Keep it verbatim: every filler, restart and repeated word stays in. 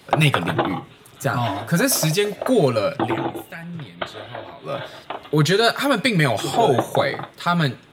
那个领域。这样，哦、可是时间过了两三年之后，好了，我觉得他们并没有后悔他们